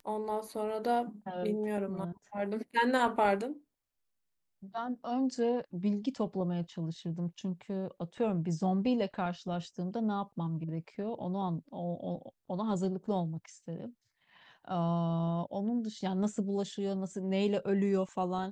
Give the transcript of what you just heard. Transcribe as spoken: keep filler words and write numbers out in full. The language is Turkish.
Ondan sonra da Evet, bilmiyorum ne evet. yapardım. Sen ne yapardın? Ben önce bilgi toplamaya çalışırdım. Çünkü atıyorum bir zombiyle karşılaştığımda ne yapmam gerekiyor? Onu an, o, o- ona hazırlıklı olmak isterim. Aa, onun dışı yani nasıl bulaşıyor, nasıl neyle ölüyor falan.